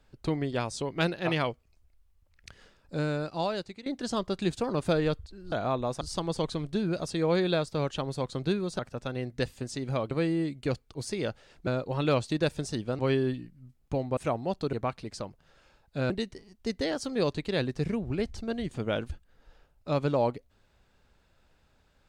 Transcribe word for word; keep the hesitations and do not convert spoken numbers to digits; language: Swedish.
Tomiyasu. Men anyhow. Uh, ja, jag tycker det är intressant att lyfta honom, för jag, alla samma sak som du. Alltså jag har ju läst och hört samma sak som du och sagt att han är en defensiv hög. Det var ju gött att se. Uh, och han löste ju defensiven. Var ju bombad framåt och det back liksom. Uh, det, det är det som jag tycker är lite roligt med nyförvärv överlag.